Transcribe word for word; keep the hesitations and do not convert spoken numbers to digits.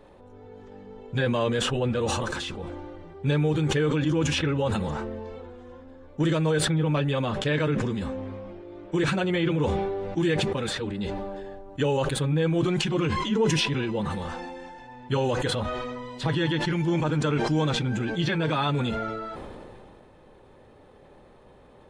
내 마음의 소원대로 허락하시고 내 모든 계획을 이루어주시기를 원하노라. 우리가 너의 승리로 말미암아 개가를 부르며 우리 하나님의 이름으로 우리의 깃발을 세우리니 여호와께서 내 모든 기도를 이루어주시기를 원하노라. 여호와께서 자기에게 기름 부음 받은 자를 구원하시는 줄 이제 내가 아노니